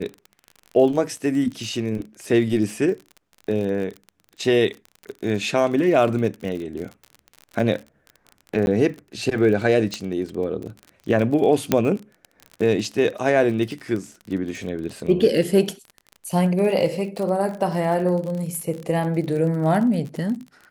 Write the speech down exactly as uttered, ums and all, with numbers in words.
olmak istediği kişinin sevgilisi e, şey e, Şamil'e yardım etmeye geliyor. Hani e, hep şey böyle hayal içindeyiz bu arada. Yani bu Osman'ın e, işte hayalindeki kız gibi düşünebilirsin Peki onu. efekt sanki böyle efekt olarak da hayal olduğunu hissettiren bir durum var mıydı?